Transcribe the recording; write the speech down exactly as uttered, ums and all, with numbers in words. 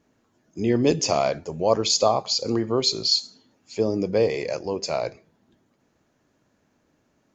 Near mid-tide, the water stops and reverses, filling the bay at low tide.